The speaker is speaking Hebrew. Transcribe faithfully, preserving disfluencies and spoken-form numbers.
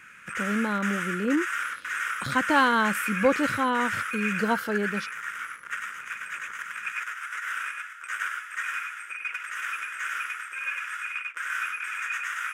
האתרים המובילים. אחת הסיבות לכך היא גרף הידע.